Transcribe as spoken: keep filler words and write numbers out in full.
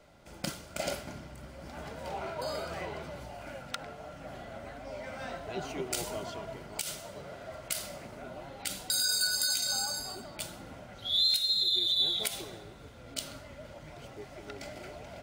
Let's shoot more about something.